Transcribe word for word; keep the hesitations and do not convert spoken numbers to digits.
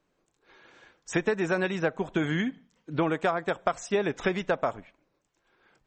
C'étaient des analyses à courte vue, dont le caractère partiel est très vite apparu.